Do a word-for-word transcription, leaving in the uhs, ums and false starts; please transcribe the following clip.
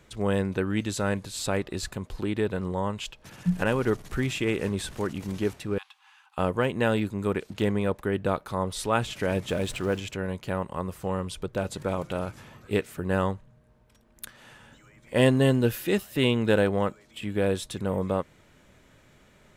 when the redesigned site is completed and launched, and I would appreciate any support you can give to it. Uh, right now you can go to gaming upgrade dot com slash strategize to register an account on the forums, but that's about uh, it for now. And then the fifth thing that I want you guys to know about